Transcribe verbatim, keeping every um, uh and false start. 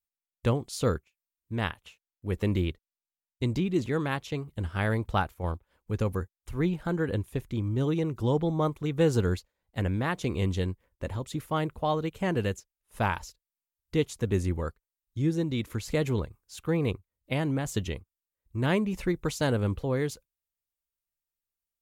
Don't search, match with Indeed. Indeed is your matching and hiring platform with over three hundred fifty million global monthly visitors and a matching engine that helps you find quality candidates fast. Ditch the busy work. Use Indeed for scheduling, screening, and messaging. ninety-three percent of employers